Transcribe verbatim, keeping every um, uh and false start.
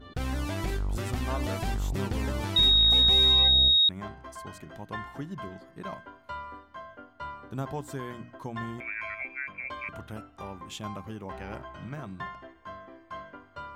Precis som alla förstår. Så ska vi prata om skidor idag. Den här poddserien kommer i porträtt av kända skidåkare, men